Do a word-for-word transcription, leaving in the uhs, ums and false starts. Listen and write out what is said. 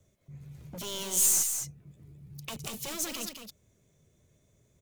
these, it, it feels like I